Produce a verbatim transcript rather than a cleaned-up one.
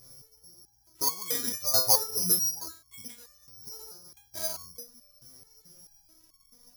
So I want to give the guitar part a little bit more teeth. And